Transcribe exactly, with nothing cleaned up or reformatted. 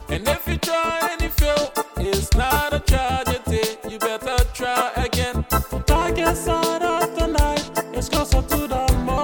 And if you try and you fail, it's not a tragedy. You better try again. Darkest side of the night, it's closer to the